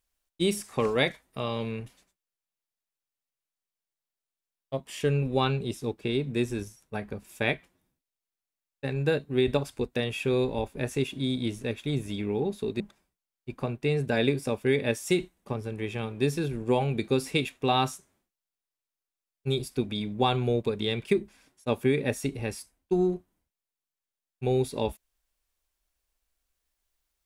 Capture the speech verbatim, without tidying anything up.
is correct. Um, option one is okay. This is like a fact. Standard redox potential of S H E is actually zero. So this, it contains dilute sulfuric acid concentration. This is wrong because H plus needs to be one mole per dm cube. Sulfuric acid has two moles of